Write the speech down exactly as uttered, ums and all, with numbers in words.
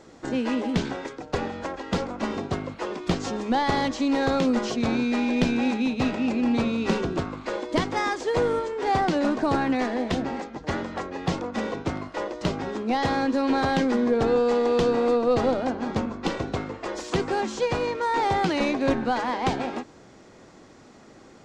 街のうちに佇んでるコーナー時が止まるよ少し前にグッバイ